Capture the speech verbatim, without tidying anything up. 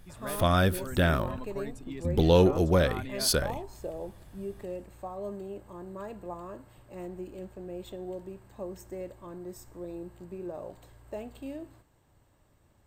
Five down. Blow away, say. Also, you could follow me on my blog, and the information will be posted on the screen below. Thank you.